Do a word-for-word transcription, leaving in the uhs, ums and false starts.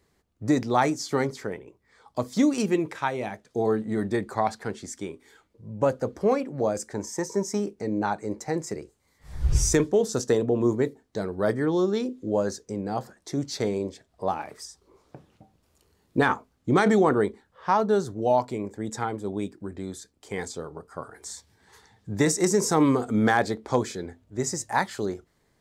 did light strength training. A few even kayaked or you did cross-country skiing. But the point was consistency and not intensity. Simple, sustainable movement done regularly was enough to change lives. Now, you might be wondering, how does walking three times a week reduce cancer recurrence? This isn't some magic potion. This is actually